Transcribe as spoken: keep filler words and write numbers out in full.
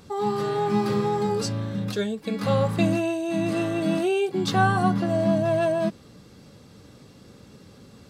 Drinking coffee, eating chocolate.